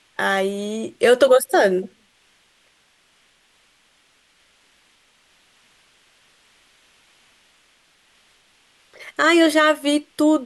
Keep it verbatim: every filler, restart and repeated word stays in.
Aí eu tô gostando. Ah, eu já vi tudo